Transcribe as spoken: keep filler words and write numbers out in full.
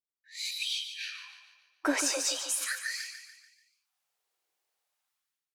ご主人様。